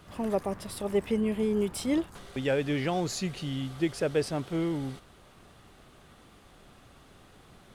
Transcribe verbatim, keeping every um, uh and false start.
Après, on va partir sur des pénuries inutiles. Il y avait des gens aussi qui, dès que ça baisse un peu, ou